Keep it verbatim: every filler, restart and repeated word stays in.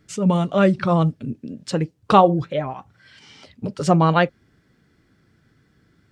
samaan aikaan se oli kauheaa, mutta samaan aikaan